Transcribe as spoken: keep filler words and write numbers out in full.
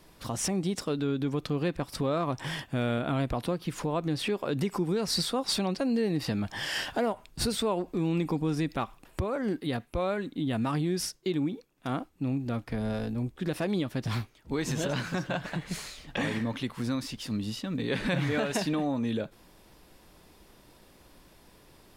cinq titres de, de votre répertoire, euh, un répertoire qu'il faudra bien sûr découvrir ce soir sur l'antenne de N F M. Alors, ce soir, on est composé par Paul, il y a Paul, il y a Marius et Louis. Hein, donc, donc, euh, donc toute la famille en fait. Oui, c'est ça. Alors, il manque les cousins aussi qui sont musiciens, mais, mais euh, sinon on est là.